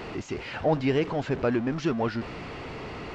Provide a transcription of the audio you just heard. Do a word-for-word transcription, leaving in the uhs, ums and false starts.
Et c'est, on dirait qu'on fait pas le même jeu. Moi, je